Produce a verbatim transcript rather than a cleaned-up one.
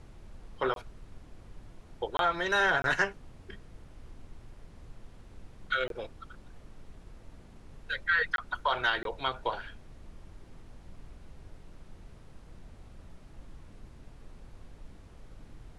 คนละผมว่าไม่น่านะเออผมจะใกล้กับนครนายกมากกว่า